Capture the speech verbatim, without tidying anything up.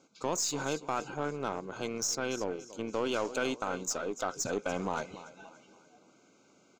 嗰次喺八鄉南慶西路見到有雞蛋仔格仔餅賣